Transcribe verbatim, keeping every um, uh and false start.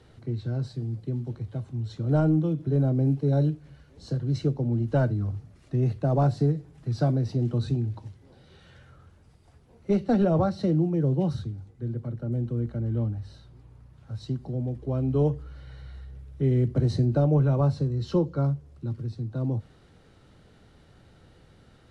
que ya hace un tiempo que está funcionando y plenamente al servicio comunitario de esta base de SAME ciento cinco. Esta es la base número doce del departamento de Canelones, así como cuando eh, presentamos la base de Soca, la presentamos